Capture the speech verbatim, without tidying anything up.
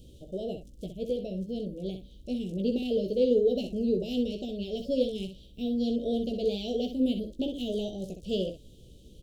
เพราะว่าแบบอยากให้เจ๊แบงค์เพื่อนหนูนี่แหละไปหามาที่บ้านเลยจะได้รู้ว่าแบบมึงอยู่บ้านไหมตอนเนี้ยแล้วคือยังไงเอาเงินโอนกันไปแล้วแล้วทำไมต้องเอาเราออกจากเพจ